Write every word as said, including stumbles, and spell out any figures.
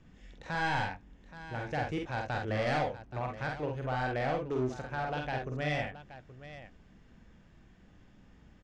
ถ้าหลังจากที่ผ่าตัดแล้วนอนพักโรงพยาบาลแล้วดูสภาพร่างกายคุณแม่